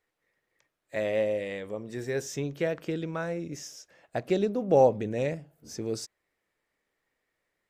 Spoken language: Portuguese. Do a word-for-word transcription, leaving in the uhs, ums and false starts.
É, vamos dizer assim, que é aquele mais. Aquele do Bob, né? Se você